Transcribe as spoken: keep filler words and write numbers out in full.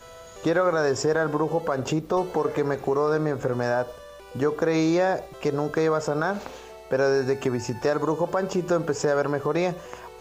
Quiero agradecer al brujo Panchito porque me curó de mi enfermedad. Yo creía que nunca iba a sanar, pero desde que visité al brujo Panchito empecé a ver mejoría.